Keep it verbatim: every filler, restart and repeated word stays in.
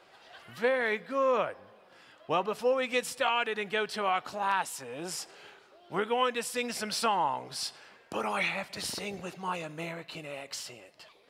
Very good. Well, before we get started and go to our classes, we're going to sing some songs, but I have to sing with my American accent.